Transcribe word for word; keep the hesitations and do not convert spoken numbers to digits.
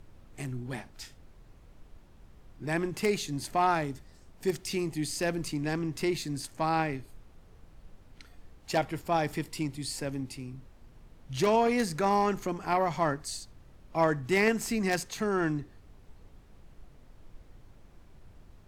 and wept. Lamentations five, fifteen through seventeen. Lamentations five. Chapter five, fifteen through seventeen. Joy is gone from our hearts. Our dancing has turned